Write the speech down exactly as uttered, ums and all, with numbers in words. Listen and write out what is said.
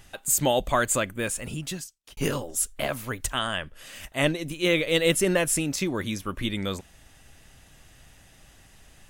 small parts like this, and he just kills every time. And, it, and it's in that scene, too, where he's repeating those...